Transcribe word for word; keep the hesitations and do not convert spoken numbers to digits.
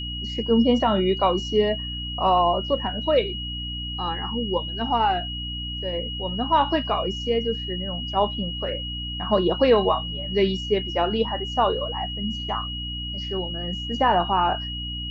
是更偏向于搞一些呃座谈会啊、呃，然后我们的话，对我们的话会搞一些就是那种招聘会，然后也会有往年的一些比较厉害的校友来分享，但是我们私下的话。